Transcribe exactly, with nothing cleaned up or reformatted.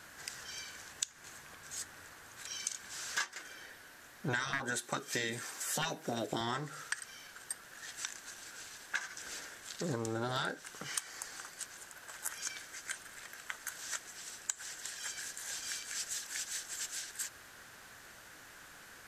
Now I'll just put the float bolt on in the nut.